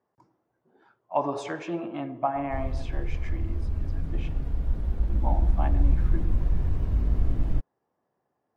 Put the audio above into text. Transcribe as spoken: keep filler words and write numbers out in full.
Although searching in binary search trees is efficient, you won't find any fruit.